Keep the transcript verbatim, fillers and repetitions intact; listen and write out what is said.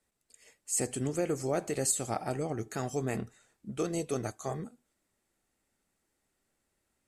Cette nouvelle voie délaissera alors le camp romain d'Aunedonnacum.